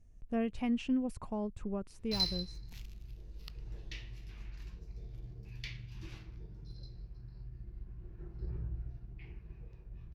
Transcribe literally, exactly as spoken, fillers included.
Their attention was called towards the others.